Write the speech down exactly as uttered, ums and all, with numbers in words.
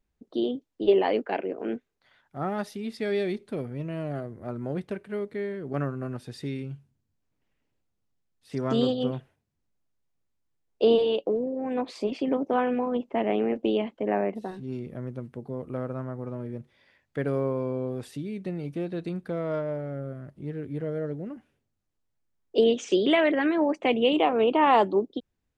aquí y Eladio Carrión. Ah, sí, sí había visto. Viene a- al Movistar, creo que. Bueno, no, no sé si, si van los Sí, dos. eh, uh, no sé si los dos al Movistar, ahí me pillaste, la verdad. Sí, a mí tampoco, la verdad me acuerdo muy bien. Pero sí, ten- ¿qué te tinca ir, ir a ver alguno? Eh, sí, la verdad me gustaría ir a ver a Duki.